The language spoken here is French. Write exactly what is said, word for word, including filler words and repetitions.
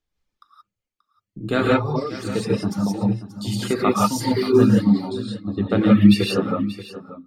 Gavroche, jusqu'à cet instant, distrait par cent mille analyses, n'avait pas même vu sa femme.